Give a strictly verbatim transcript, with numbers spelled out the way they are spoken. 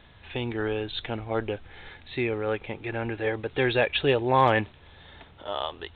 finger is. Kind of hard to see. I really can't get under there, but there's actually a line um, that